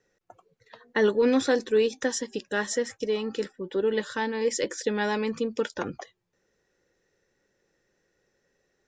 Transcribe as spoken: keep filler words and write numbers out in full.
Algunos altruistas eficaces creen que el futuro lejano es extremadamente importante.